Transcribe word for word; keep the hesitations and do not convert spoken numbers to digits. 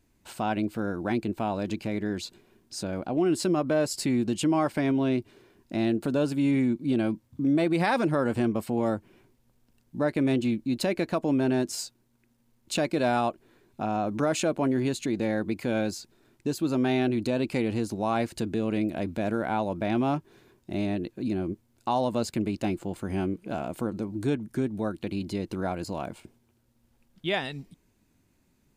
fighting for rank-and-file educators. So I wanted to send my best to the Jamar family. And for those of you who, you know, maybe haven't heard of him before, recommend you, you take a couple minutes, check it out, uh, brush up on your history there, because this was a man who dedicated his life to building a better Alabama. And, you know, all of us can be thankful for him, uh, for the good, good work that he did throughout his life. Yeah, and